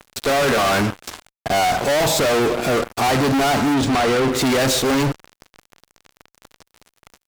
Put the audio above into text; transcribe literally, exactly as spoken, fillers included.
start on. Uh, also, uh, I did not use my O T S link